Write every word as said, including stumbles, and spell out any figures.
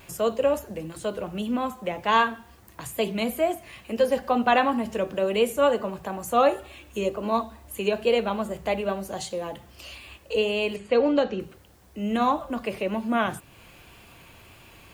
nosotros, de nosotros mismos, de acá a seis meses. Entonces comparamos nuestro progreso de cómo estamos hoy y de cómo, si Dios quiere, vamos a estar y vamos a llegar. El segundo tip, no nos quejemos más.